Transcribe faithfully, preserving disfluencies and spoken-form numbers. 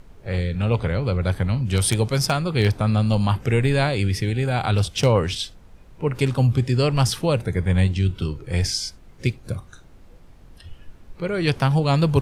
Eh, no lo creo, de verdad que no. Yo sigo pensando que ellos están dando más prioridad y visibilidad a los shorts, porque el competidor más fuerte que tiene YouTube es TikTok. Pero ellos están jugando por